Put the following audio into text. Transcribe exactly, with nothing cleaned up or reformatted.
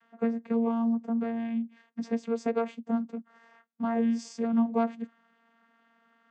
Uma coisa que eu amo também. Não sei se você gosta tanto, mas eu não gosto de